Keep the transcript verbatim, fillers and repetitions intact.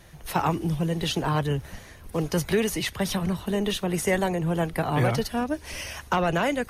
verarmten holländischen Adel. Und das Blöde ist, ich spreche auch noch Holländisch, weil ich sehr lange in Holland gearbeitet ja. habe. Aber nein, da